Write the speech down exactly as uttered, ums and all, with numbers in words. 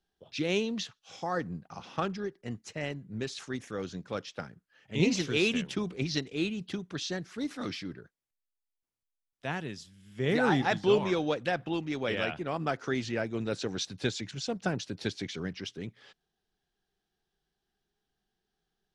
James Harden, one hundred ten missed free throws in clutch time. And he's an eighty-two, he's an eighty-two percent free throw shooter. That is very yeah, I, I blew me away. That blew me away. Yeah. Like, you know, I'm not crazy. I go nuts over statistics, but sometimes statistics are interesting.